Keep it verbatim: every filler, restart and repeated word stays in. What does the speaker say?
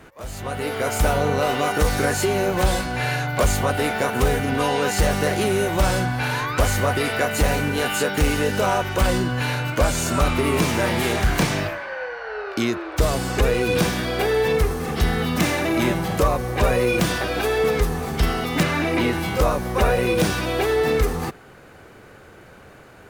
Посмотри, как стало вокруг красиво, посмотри, как выгнулась эта ива, посмотри, как тянется к иве тополь, посмотри на них. И топай, и топай, и топай.